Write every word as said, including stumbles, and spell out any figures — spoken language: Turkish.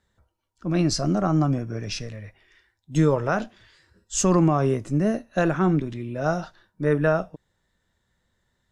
Ama insanlar anlamıyor böyle şeyleri. Diyorlar soru mahiyetinde elhamdülillah Mevla